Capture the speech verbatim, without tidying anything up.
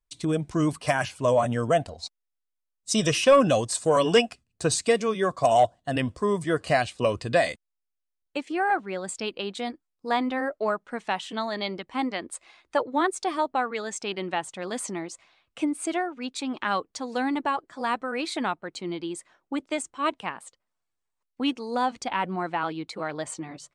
to improve cash flow on your rentals. See the show notes for a link to schedule your call and improve your cash flow today. If you're a real estate agent, lender, or professional in independence that wants to help our real estate investor listeners, consider reaching out to learn about collaboration opportunities with this podcast. We'd love to add more value to our listeners.